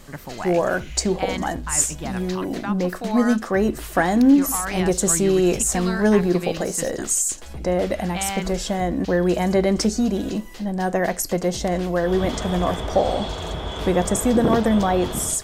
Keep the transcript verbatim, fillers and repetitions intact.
for two whole and months. Again, you make before, really great friends and get to see some really beautiful places. System. I did an expedition and where we ended in Tahiti, and another expedition where we went to the North Pole. We got to see the Northern Lights.